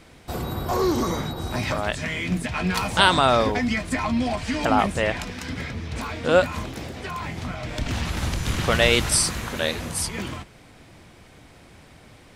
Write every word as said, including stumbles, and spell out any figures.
I have right. obtained another, ammo. And yet there are more humans. Get out of here. Uh. Grenades. Grenades.